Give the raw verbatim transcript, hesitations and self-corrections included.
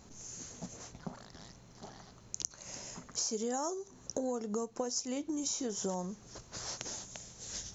сериал ольга последний сезон